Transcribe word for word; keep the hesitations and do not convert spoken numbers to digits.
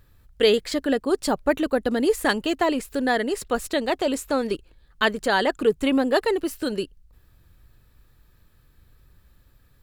ప్రేక్షకులకు చప్పట్లు కొట్టమని సంకేతాలు ఇస్తున్నారని స్పష్టంగా తెలుస్తోంది, అది చాలా కృత్రిమంగా కనిపిస్తుంది.